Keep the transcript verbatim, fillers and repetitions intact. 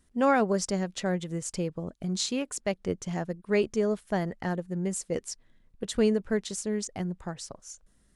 Nora was to have charge of this table, and she expected to have a great deal of fun out of the misfits between the purchasers and the parcels.